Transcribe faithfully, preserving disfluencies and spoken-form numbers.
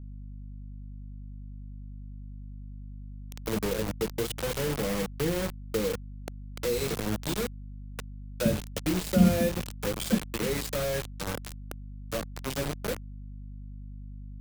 I'm going to edit this one down here. So A and B. Side to B side. Other side to A side.